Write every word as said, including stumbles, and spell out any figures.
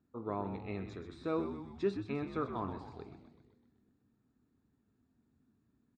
a wrong answer. So just answer honestly.